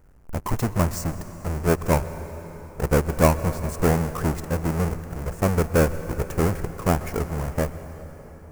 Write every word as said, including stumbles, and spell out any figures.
I quitted my seat and walked off, although the darkness and storm increased every minute and the thunder burst with a terrific crash over my head.